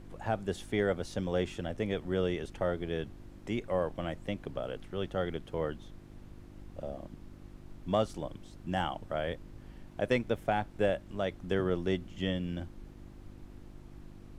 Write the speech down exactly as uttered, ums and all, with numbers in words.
have this fear of assimilation, I think it really is targeted, the or when I think about it, it's really targeted towards um, Muslims now, right? I think the fact that like their religion